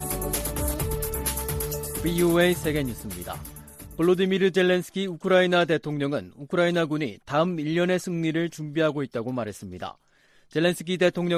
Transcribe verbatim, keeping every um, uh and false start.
브이오에이 세계뉴스입니다. 볼로디미르 젤렌스키 우크라이나 대통령은 우크라이나군이 다음 일 년의 승리를 준비하고 있다고 말했습니다. 젤렌스키 대통령